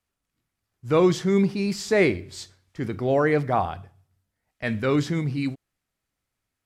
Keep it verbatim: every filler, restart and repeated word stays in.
those whom he saves to the glory of God, and those whom he